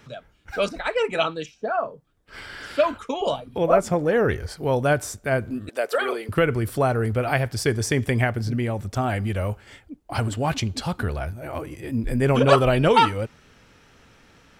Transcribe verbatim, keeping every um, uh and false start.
them. So I was like, I got to get on this show. So cool. I well, that's it. hilarious. Well, that's that. That's Bro. really incredibly flattering. But I have to say, the same thing happens to me all the time. You know, I was watching Tucker last night, and, and they don't know that I know you.